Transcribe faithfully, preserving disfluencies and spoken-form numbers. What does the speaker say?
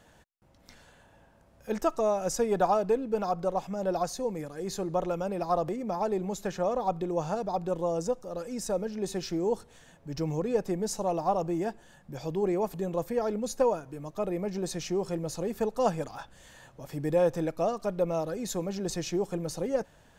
التقى السيد عادل بن عبد الرحمن العسومي رئيس البرلمان العربي معالي المستشار عبد الوهاب عبد الرازق رئيس مجلس الشيوخ بجمهورية مصر العربية بحضور وفد رفيع المستوى بمقر مجلس الشيوخ المصري في القاهرة. وفي بداية اللقاء قدم رئيس مجلس الشيوخ المصري